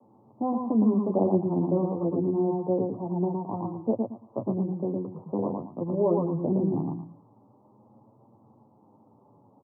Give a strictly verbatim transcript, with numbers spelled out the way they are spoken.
Also, use a dozen times over where the United States had enough armed ships for any state of war of war with anyone.